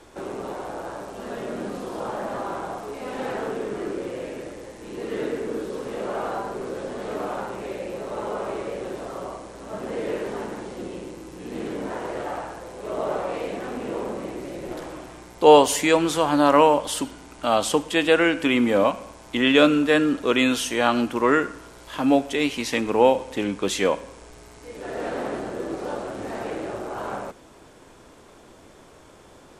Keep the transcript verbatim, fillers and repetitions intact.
또 수염소 하나로 속, 아, 속죄제를 드리며 일 년 된 어린 수양 둘을 화목제 희생으로 드릴 것이요